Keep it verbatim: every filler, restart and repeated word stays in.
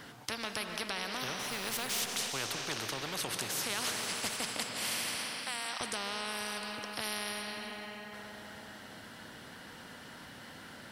Det med begge beina, ja. Huet først. Og jeg tok bildet av det med softis. Ja. Og da